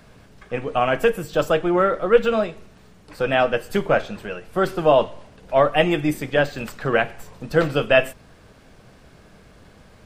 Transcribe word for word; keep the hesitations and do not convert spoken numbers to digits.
in, on our tzitzis just like we were originally. So now that's two questions really. First of all, are any of these suggestions correct in terms of that's